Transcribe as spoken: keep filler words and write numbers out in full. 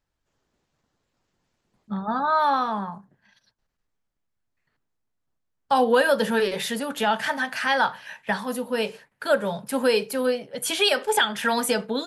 哦，哦，我有的时候也是，就只要看它开了，然后就会各种就会就会，其实也不想吃东西，也不饿，